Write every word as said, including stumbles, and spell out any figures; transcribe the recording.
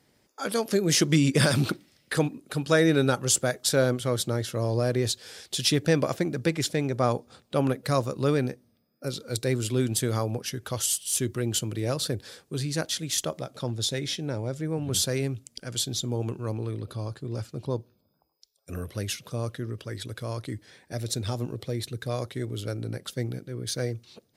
I don't think we should be um, com- complaining in that respect. Um, so it's nice for all areas to chip in. But I think the biggest thing about Dominic Calvert-Lewin, as, as Dave was alluding to, how much it costs to bring somebody else in, was he's actually stopped that conversation now. Everyone was saying, ever since the moment Romelu Lukaku left the club, and replace Lukaku, replace Lukaku. Everton haven't replaced Lukaku, was then the next thing that they were saying.